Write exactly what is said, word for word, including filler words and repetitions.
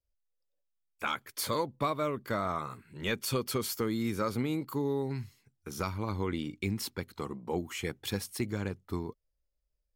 Tak co, Pavelka, něco, co stojí za zmínku? Zahlaholí inspektor Bouše přes cigaretu